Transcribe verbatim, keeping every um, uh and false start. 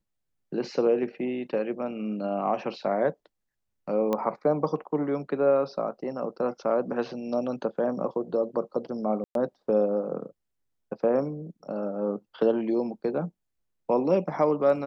لسه بقالي فيه تقريبا عشر ساعات. وحرفيا باخد كل يوم كده ساعتين أو ثلاث ساعات، بحيث إن أنا أنت فاهم أخد أكبر قدر من المعلومات في أنت فاهم آه، خلال اليوم وكده. والله بحاول بقى إن